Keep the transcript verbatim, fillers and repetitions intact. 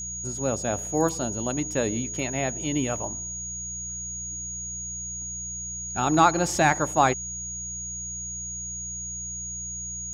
as well. So I have four sons, and let me tell you, you can't have any of them. I'm not going to sacrifice